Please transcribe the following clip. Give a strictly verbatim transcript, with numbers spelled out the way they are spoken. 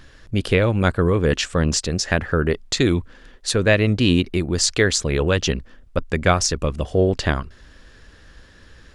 Mikhail Makarovich, for instance, had heard it too, so that indeed it was scarcely a legend, but the gossip of the whole town.